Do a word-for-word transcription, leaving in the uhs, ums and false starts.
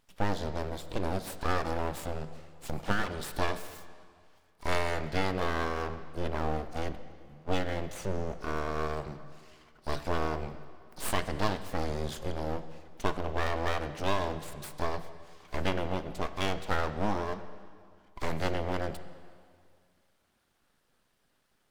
especially when it, you know, it started off from some party stuff, and then, um, you know, it went into, um, like, um, psychedelic phase, you know, talking about a lot of drugs and stuff, and then it went into anti-war, and then it went into